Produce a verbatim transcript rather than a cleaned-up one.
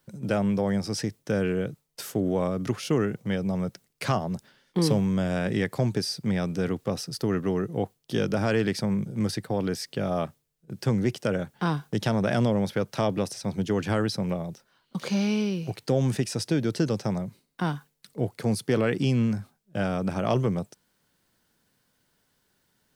den dagen så sitter två brorsor med namnet Khan mm. som är kompis med Rupas storebror. Och det här är liksom musikaliska tungviktare ah. i Kanada. En av dem har spelat tablas tillsammans med George Harrison bland annat. Okay. Och de fixar studiotid åt henne. Ah. Och hon spelar in eh, det här albumet.